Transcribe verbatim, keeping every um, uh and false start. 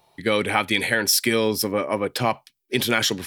you go to have the inherent skills of a of a top international